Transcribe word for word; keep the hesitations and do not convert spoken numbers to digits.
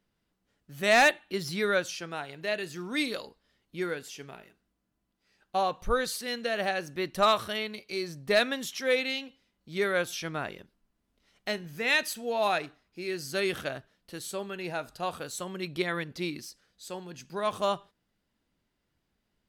That is Yiras Shamayim. That is real Yiras Shamayim. A person that has bitachon is demonstrating Yiras Shamayim. And that's why he is zeicha to so many havtachas, so many guarantees, so much bracha.